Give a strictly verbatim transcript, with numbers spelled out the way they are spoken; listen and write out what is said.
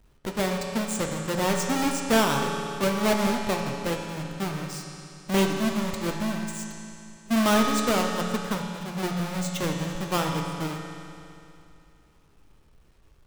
began to consider that as he must die, for he had no thought of breaking a promise, made even to a beast, he might as well have the comfort of leaving his children provided for.